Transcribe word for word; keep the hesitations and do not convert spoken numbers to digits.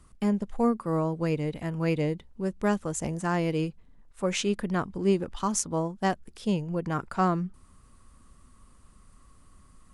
And the poor girl waited and waited with breathless anxiety, for she could not believe it possible that the king would not come.